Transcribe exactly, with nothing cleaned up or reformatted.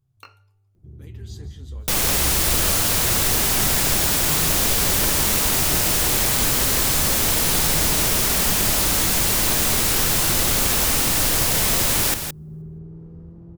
Major sections are